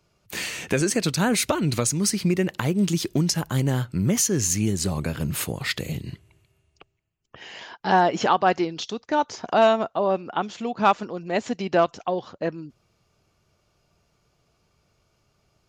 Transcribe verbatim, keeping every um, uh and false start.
Das ist ja total spannend. Was muss ich mir denn eigentlich unter einer Messeseelsorgerin vorstellen? Äh, ich arbeite in Stuttgart äh, am Flughafen und Messe, die dort auch ähm,